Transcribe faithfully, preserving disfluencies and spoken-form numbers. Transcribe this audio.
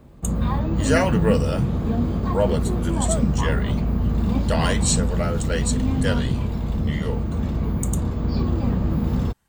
His elder brother, Robert Dunstan Jerry, died several hours later in Delhi, New York.